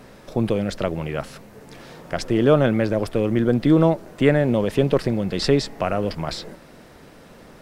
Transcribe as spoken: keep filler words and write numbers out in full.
junto de nuestra comunidad. Castilla y León, en el mes de agosto de dos mil veintiuno, tiene novecientos cincuenta y seis parados más.